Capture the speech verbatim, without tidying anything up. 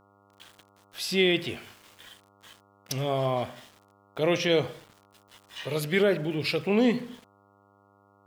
все эти. Короче, разбирать буду шатуны.